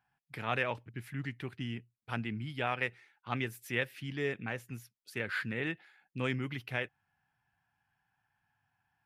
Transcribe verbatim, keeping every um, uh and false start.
Gerade auch beflügelt durch die Pandemiejahre haben jetzt sehr viele, meistens sehr schnell, neue Möglichkeiten